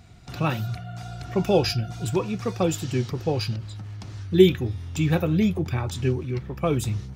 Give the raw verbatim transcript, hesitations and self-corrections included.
Plain. Proportionate is what you propose to do proportionate. Legal. Do you have a legal power to do what you're proposing?